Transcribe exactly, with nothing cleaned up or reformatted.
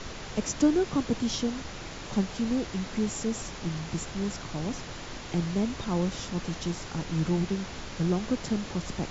External competition, continued increases in business costs, and manpower shortages are eroding the longer-term prospects